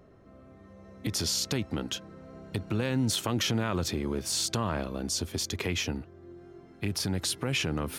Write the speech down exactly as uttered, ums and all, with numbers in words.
It's a statement. It blends functionality with style and sophistication. It's an expression of